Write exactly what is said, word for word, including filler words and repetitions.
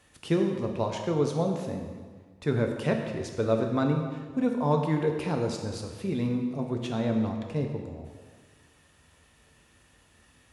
Killed Laploshka was one thing. To have kept his beloved money would have argued a callousness of feeling of which I am not capable.